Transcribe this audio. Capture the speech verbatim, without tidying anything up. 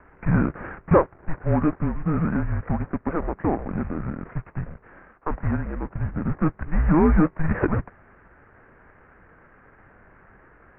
Plastsikvården är står inte på hemmaplan vad gäller flyktinghanteringen och så vidare. Så att ni gör ju att det är hemskt.